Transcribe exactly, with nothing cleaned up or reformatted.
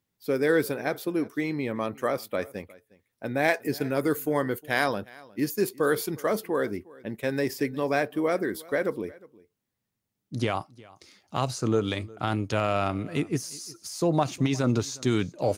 So there is an absolute premium on trust, I think. And that is another form of talent. Is this person trustworthy? And can they signal that to others credibly? Yeah, absolutely. And um, it, it's so much misunderstood of